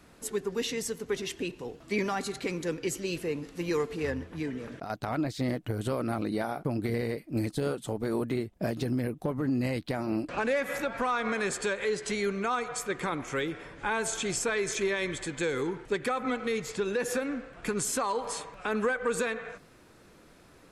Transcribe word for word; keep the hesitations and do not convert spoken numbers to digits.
With the wishes of the British people, the United Kingdom is leaving the European Union. And if the Prime Minister is to unite the country, as she says she aims to do, the government needs to listen, consult and represent